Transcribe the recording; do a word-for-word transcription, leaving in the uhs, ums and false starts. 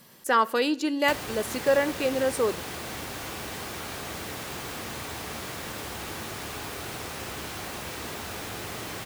चांफई जिल्ल्यांत लसीकरण केंद्र सोद